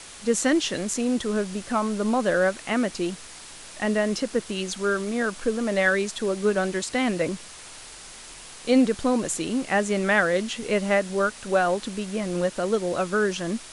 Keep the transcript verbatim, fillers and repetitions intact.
Dissension seemed to have become the mother of amity, and antipathies were mere preliminaries to a good understanding. In diplomacy, as in marriage, it had worked well to begin with a little aversion,